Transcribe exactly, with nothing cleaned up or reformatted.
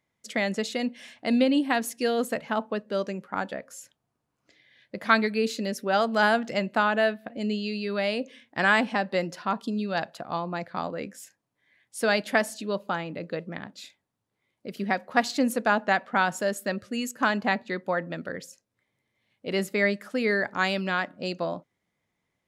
transition, and many have skills that help with building projects. The congregation is well loved and thought of in the U U A, and I have been talking you up to all my colleagues. So I trust you will find a good match. If you have questions about that process, then please contact your board members. It is very clear I am not able